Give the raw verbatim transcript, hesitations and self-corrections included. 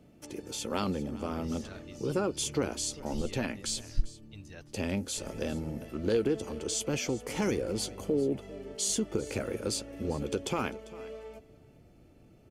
the surrounding environment without stress on the tanks. Tanks are then loaded onto special carriers called super carriers, one at a time.